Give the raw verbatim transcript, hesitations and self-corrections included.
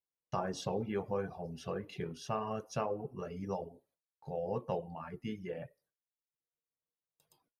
大嫂要去洪水橋沙洲里路嗰度買啲嘢